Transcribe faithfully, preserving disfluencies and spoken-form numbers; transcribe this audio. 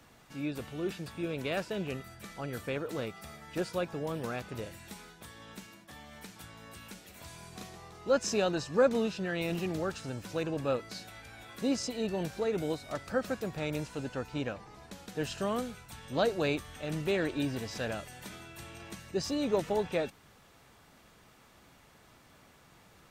to use a pollution-spewing gas engine on your favorite lake, just like the one we're at today. Let's see how this revolutionary engine works with inflatable boats. These Sea Eagle inflatables are perfect companions for the Torqeedo. They're strong, lightweight, and very easy to set up. The Sea Eagle Foldcat